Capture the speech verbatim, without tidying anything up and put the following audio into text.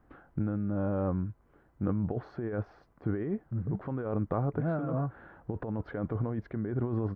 een, um, een Boss C S twee, mm-hmm. ook van de jaren tachtig. Ja, ja. Wat dan waarschijnlijk toch nog iets beter was dan